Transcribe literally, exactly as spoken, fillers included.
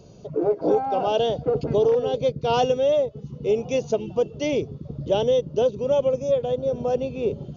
वो कमा रहे हैं। कोरोना के काल में इनकी संपत्ति जाने दस गुना बढ़ गई अडानी अंबानी की।